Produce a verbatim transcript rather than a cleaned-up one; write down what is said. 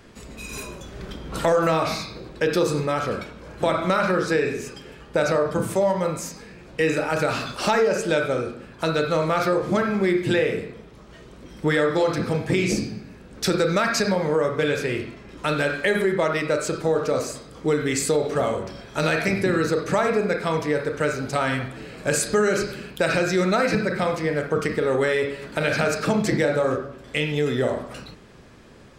or not, it doesn't matter. What matters is that our performance is at a highest level, and that no matter when we play, we are going to compete to the maximum of our ability, and that everybody that supports us will be so proud. And I think there is a pride in the county at the present time, a spirit that has united the county in a particular way, and it has come together in New York.